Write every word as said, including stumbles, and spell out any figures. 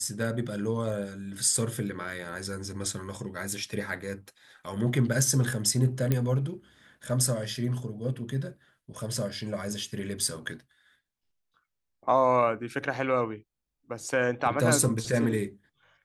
بس ده بيبقى اللي هو اللي في الصرف اللي معايا، يعني عايز انزل مثلا اخرج، عايز اشتري حاجات. او ممكن بقسم الخمسين التانية برضو، خمسة وعشرين خروجات وكده، وخمسة وعشرين لو عايز اشتري لبس او كده. اه دي فكرة حلوة أوي. بس انت انت عامة اصلا بتعمل ايه؟